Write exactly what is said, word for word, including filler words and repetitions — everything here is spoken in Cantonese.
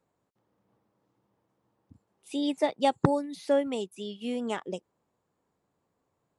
資質一般，雖未至於壓力